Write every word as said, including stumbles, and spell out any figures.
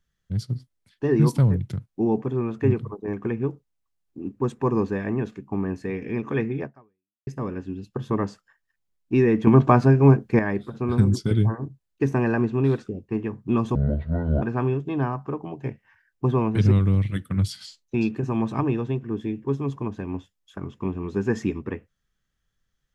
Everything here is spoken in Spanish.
Eso Te digo está que bonito. hubo personas que yo conocí en el colegio, pues por doce años que comencé en el colegio y acabé. Estaban las mismas personas. Y de hecho me pasa como que hay personas En así que serio. están, que están en la misma universidad que yo. No somos mejores amigos ni nada, pero como que, pues vamos a decir, Pero lo reconoces. sí, que somos amigos, inclusive pues nos conocemos, o sea, nos conocemos desde siempre.